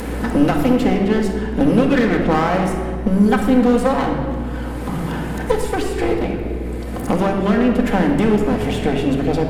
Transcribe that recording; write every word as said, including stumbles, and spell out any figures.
Nothing changes, nobody replies, nothing goes on. It's frustrating. Although I'm learning to try and deal with my frustrations because I